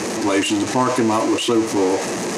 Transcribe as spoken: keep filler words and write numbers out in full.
places. The parking lot was so full.